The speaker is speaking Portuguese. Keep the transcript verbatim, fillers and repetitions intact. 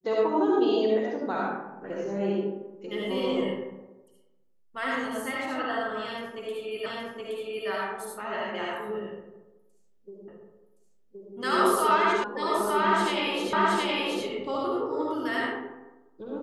Teu condomínio perturbado. Mas aí, Quer tipo, dizer, imagina, sete horas da manhã, tu ter que lidar, tu ter que lidar com os pais da criatura. Não só, não só a gente, a gente, todo mundo, né?